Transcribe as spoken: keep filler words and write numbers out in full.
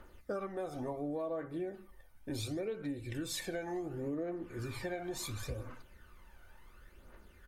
Arma d Nuɣwara-agi, yezmer ad yeglu s kra n wuguren di kra n yisebtar.